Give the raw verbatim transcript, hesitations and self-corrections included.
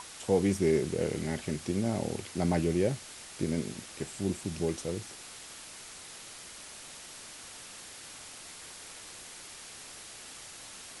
hobbies de, de- en Argentina, o la mayoría, tienen que full fútbol, ¿sabes?